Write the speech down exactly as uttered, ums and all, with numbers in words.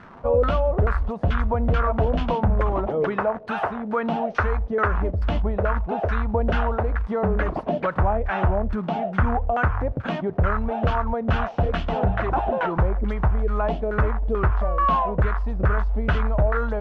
Just to see when you're a boom boom roll. We love to see when you shake your hips. We love to see when you lick your lips. But why I want to give you a tip? You turn me on when you shake your hips. You make me feel like a little child who gets his breastfeeding all the